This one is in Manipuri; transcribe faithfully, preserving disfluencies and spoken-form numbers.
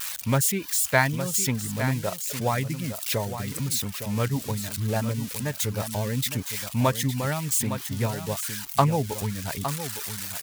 ꯃꯁꯤ ꯁ꯭ꯄꯦꯅꯤꯌꯦꯜꯁꯤꯡꯒꯤ ꯃꯅꯨꯡꯗ ꯈ꯭ꯋꯥꯏꯗꯒꯤ ꯆꯥꯎꯕ ꯑꯃꯁꯨꯡ ꯃꯔꯨꯑꯣꯏꯅ ꯂꯦꯃꯟ ꯅꯠꯇ꯭ꯔꯒ ꯑꯣꯔꯦꯟꯖꯀꯤ ꯃꯆꯨ ꯃꯔꯥꯡꯁꯤꯡ ꯌꯥꯎꯕ ꯑꯉꯧꯕ ꯑꯣꯏꯅ ꯂꯥꯛꯏ꯫